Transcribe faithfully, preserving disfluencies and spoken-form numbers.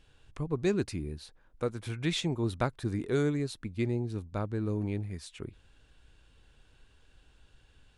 Probability is that the tradition goes back to the earliest beginnings of Babylonian history.